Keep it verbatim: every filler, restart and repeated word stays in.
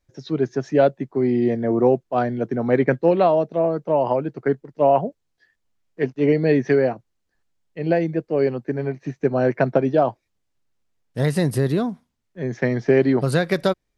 este sureste asiático y en Europa, en Latinoamérica, en todo lado ha tra- trabajado, le toca ir por trabajo. Él llega y me dice, vea, en la India todavía no tienen el sistema de alcantarillado. ¿Es en serio? Es en serio. O sea que tú